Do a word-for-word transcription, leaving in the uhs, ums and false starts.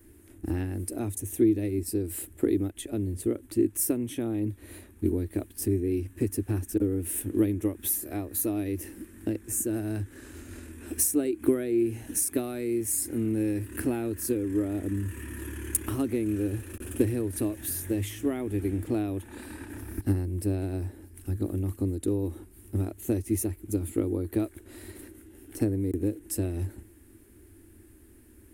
And after three days of pretty much uninterrupted sunshine, we woke up to the pitter-patter of raindrops outside. It's uh, slate grey skies, and the clouds are um, hugging the, the hilltops. They're shrouded in cloud. And uh, I got a knock on the door about thirty seconds after I woke up, telling me that uh,